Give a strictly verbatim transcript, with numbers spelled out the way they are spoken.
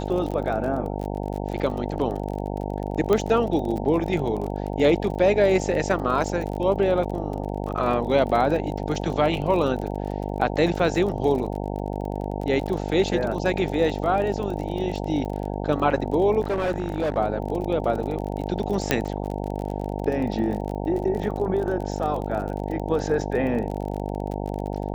gostoso pra caramba. Fica muito bom. Depois tu dá um Google, bolo de rolo. E aí tu pega esse, essa massa, cobre ela com a goiabada e depois tu vai enrolando até ele fazer um rolo. E aí tu fecha é. e tu consegue ver as várias ondinhas de camada de bolo, camada de goiabada, bolo, goiabada, e tudo concêntrico. Entendi. E, e de comida de sal, cara? O que, que vocês têm aí?